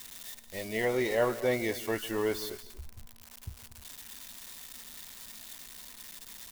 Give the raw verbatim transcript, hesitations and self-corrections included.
and nearly everything is futuristic.